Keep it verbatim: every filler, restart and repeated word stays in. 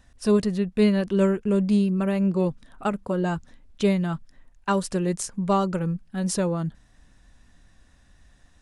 So it had been at Lodi, Marengo, Arcola, Jena, Austerlitz, Wagram, and so on.